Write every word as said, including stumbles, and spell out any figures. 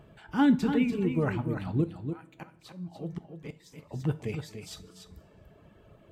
And today, and today we're having a look, a look at some of the best of the bests.